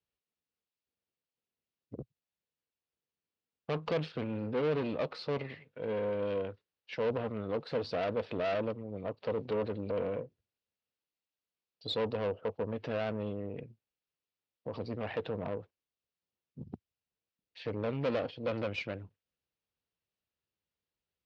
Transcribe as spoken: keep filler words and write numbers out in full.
فكر في الدول الأكثر آه، شعوبها من الأكثر سعادة في العالم، ومن أكثر الدول اللي اقتصادها وحكومتها يعني واخدين راحتهم أوي. فنلندا، لأ، فنلندا مش منهم.